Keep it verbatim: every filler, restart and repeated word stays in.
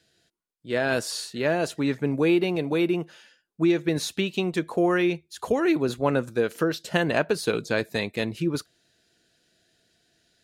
Yes, yes. We have been waiting and waiting. We have been speaking to Corey. Corey was one of the first ten episodes, I think, and he was